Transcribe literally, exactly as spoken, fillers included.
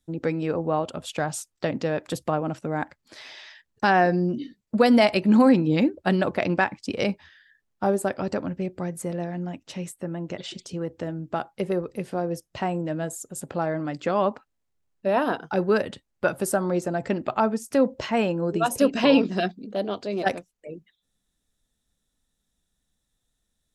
bring you a world of stress. Don't do it. Just buy one off the rack. Um, when they're ignoring you and not getting back to you, I was like, I don't want to be a bridezilla and like chase them and get shitty with them. But if it, if I was paying them as a supplier in my job, yeah, I would. But for some reason I couldn't. But I was still paying all these. I'm still paying them. They're not doing it like, for free.